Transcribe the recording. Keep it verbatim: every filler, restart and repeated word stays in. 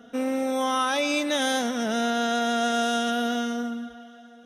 عينا